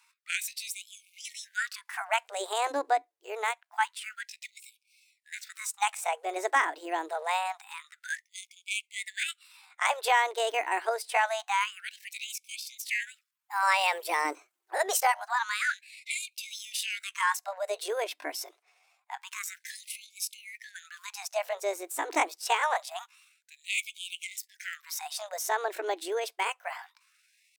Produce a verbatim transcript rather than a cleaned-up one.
passages that you really want to correctly handle, but you're not quite sure what to do with it. Well, that's what this next segment is about here on The Land and the Book. Welcome back, by the way. I'm John Gager, our host, Charlie Dyer. You ready for today's questions, Charlie? Oh, I am, John. Well, let me start with one of my own. How do you share the gospel with a Jewish person? Uh, because of cultural, historical, and religious differences, it's sometimes challenging to navigate a gospel conversation with someone from a Jewish background.